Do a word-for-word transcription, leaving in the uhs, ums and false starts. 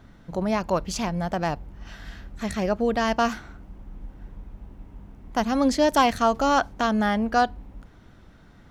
กูไม่อยากโกรธพี่แชมป์นะแต่แบบใครๆก็พูดได้ปะแต่ถ้ามึงเชื่อใจเขาก็ตามนั้นก็